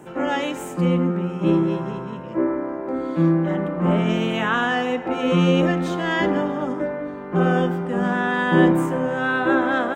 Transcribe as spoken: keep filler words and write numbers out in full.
Christ in me, and may I be a channel of God's love.